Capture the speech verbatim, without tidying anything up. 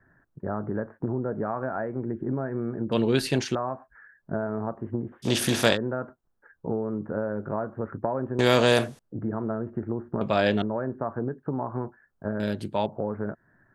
ja, die letzten hundert Jahre eigentlich immer im, im Dornröschenschlaf, äh, hat sich nicht, nicht viel verändert. Und äh, gerade zum Beispiel Bauingenieure, die haben da richtig Lust, mal bei einer neuen Sache mitzumachen, äh, die Baubranche